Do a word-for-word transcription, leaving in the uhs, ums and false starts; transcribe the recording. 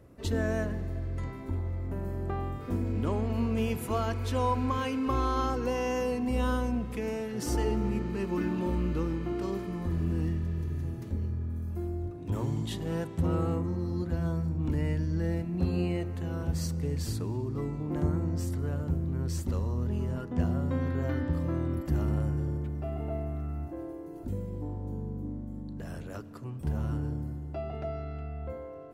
Non mi faccio mai male neanche se mi bevo il mondo intorno a me. Non c'è paura nelle mie tasche, solo una strana storia da raccontare, da raccontare.